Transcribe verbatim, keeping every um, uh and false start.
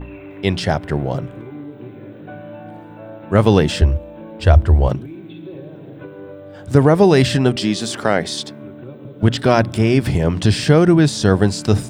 in chapter one. Revelation chapter one. The revelation of Jesus Christ, which God gave him to show to his servants the